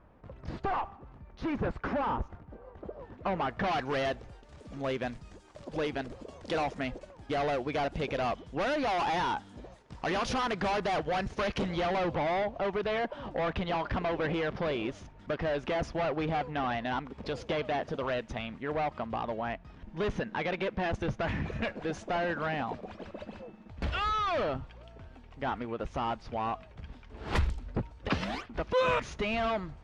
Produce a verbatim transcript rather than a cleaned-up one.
Stop! Jesus Christ! Oh my god, red. I'm leaving. Leaving. Get off me. Yellow, we gotta pick it up. Where are y'all at? Are y'all trying to guard that one frickin' yellow ball over there? Or can y'all come over here, please? Because guess what? We have none, and I just gave that to the red team. You're welcome, by the way. Listen, I gotta get past this third, this third round. Ugh! Got me with a side swap. The fuck stem!